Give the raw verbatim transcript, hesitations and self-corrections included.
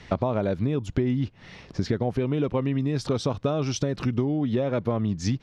par rapport à l'avenir du pays. C'est ce qu'a confirmé le premier ministre sortant, Justin Trudeau, hier après-midi.